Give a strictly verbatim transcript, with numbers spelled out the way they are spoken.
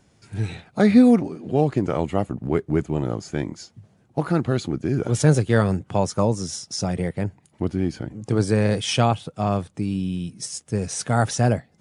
Like, who would walk into Old Trafford with, with one of those things? What kind of person would do that? Well, it sounds like you're on Paul Scholes' side here, Ken. What did he say? There was a shot of the the scarf seller